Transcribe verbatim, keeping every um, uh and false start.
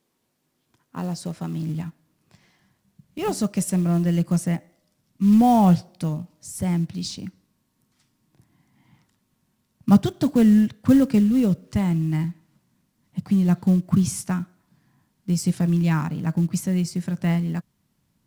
alla sua famiglia. Io so che sembrano delle cose molto semplici, ma tutto quel, quello che lui ottenne, e quindi la conquista dei suoi familiari, la conquista dei suoi fratelli, la